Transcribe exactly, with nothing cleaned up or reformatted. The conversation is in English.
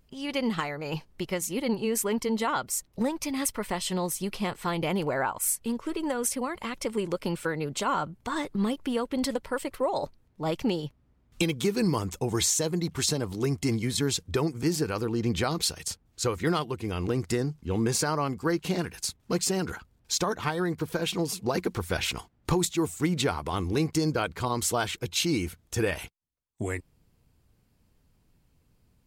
You didn't hire me because you didn't use LinkedIn Jobs. LinkedIn has professionals you can't find anywhere else, including those who aren't actively looking for a new job, but might be open to the perfect role, like me. In a given month, over seventy percent of LinkedIn users don't visit other leading job sites. So if you're not looking on LinkedIn, you'll miss out on great candidates, like Sandra. Start hiring professionals like a professional. Post your free job on linkedin dot com slash achieve today. Wait.